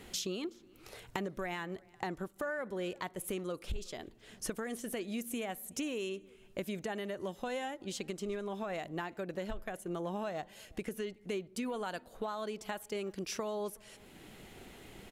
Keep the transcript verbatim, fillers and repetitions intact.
machine and the brand, and preferably at the same location. So for instance, at U C S D, if you've done it at La Jolla, you should continue in La Jolla, not go to the Hillcrest in the La Jolla, because they, they do a lot of quality testing, controls.